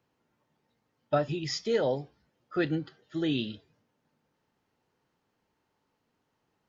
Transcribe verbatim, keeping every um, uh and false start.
But he still couldn't flee.